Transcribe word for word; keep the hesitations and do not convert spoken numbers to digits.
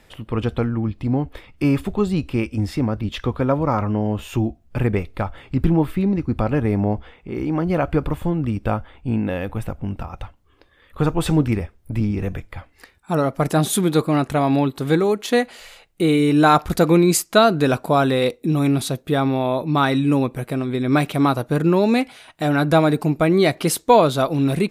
sul progetto all'ultimo, e fu così che insieme ad Hitchcock lavorarono su Rebecca, il primo film di cui parleremo in maniera più approfondita in questa puntata. Cosa possiamo dire di Rebecca? Allora, partiamo subito con una trama molto veloce. E la protagonista, della quale noi non sappiamo mai il nome perché non viene mai chiamata per nome, è una dama di compagnia che sposa un ricco